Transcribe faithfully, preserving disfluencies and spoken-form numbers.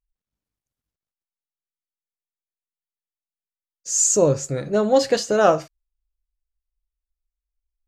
そうですね。でももしかしたら